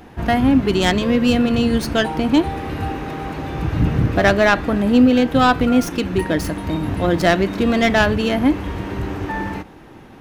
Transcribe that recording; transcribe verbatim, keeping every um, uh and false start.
है, बिरयानी में भी हम इन्हें यूज़ करते हैं, पर अगर आपको नहीं मिले तो आप इन्हें स्किप भी कर सकते हैं। और जावित्री मैंने डाल दिया है।